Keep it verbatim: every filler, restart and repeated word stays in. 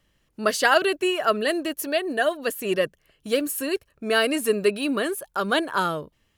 مشاورتی عملن دژ مےٚ نٔو بصیرت ییٚمہ سۭتۍ میٛانہ زندگی منٛز امن آو۔